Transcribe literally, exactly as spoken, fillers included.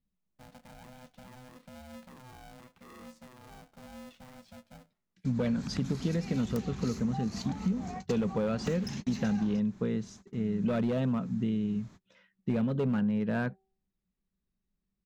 Bueno, si tú quieres que nosotros coloquemos el sitio, te lo puedo hacer y también pues eh, lo haría de, ma- de, digamos, de manera